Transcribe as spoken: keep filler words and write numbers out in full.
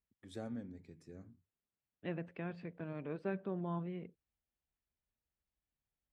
Güzel memleket ya. Evet, gerçekten öyle. Özellikle o mavi